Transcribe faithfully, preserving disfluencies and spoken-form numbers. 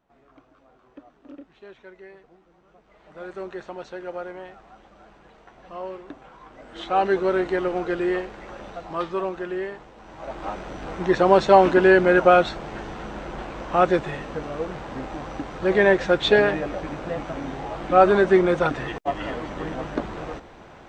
विशेष करके दलितों की समस्या के बारे में और श्रमिक वर्ग के लोगों के लिए, मजदूरों के लिए, उनकी समस्याओं के लिए मेरे पास आते थे, लेकिन एक सच्चे राजनीतिक नेता थे।